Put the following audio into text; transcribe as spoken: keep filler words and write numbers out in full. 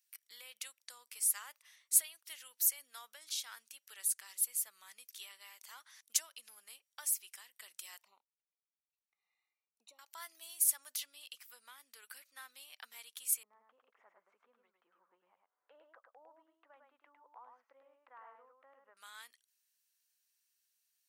ले डुक तो के साथ संयुक्त रूप से नोबेल शांति पुरस्कार से सम्मानित किया गया था, जो इन्होंने अस्वीकार कर दिया था। जापान में समुद्र में एक विमान दुर्घटना में अमेरिकी सेना के एक सदस्य की मृत्यु हो गई है। एक ओ बी बाईस ऑस्प्रे ट्राइरोटर विमान